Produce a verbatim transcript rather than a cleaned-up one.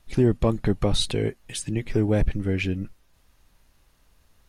Nuclear Bunker Buster is the nuclear weapon version.